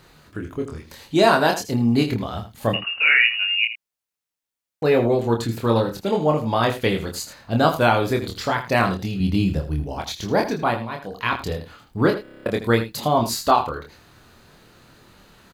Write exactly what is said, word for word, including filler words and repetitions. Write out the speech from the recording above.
pretty quickly. Yeah, that's Enigma from a World War Two thriller. It's been one of my favorites, enough that I was able to track down the D V D that we watched. Directed by Michael Apted, written by the great Tom Stoppard.